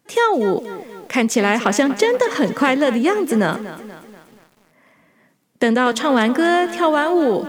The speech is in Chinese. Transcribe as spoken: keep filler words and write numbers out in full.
跳舞看起来好像真的很快乐的样子呢。等到唱完歌、跳完舞，